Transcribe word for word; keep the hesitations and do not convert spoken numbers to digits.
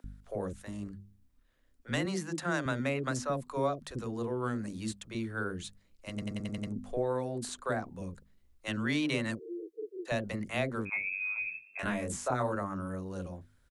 Poor thing. Many's the time I made myself go up to the little room that used to be hers, and in poor old scrapbook, and read in it had been aggravated, and I had soured on her a little.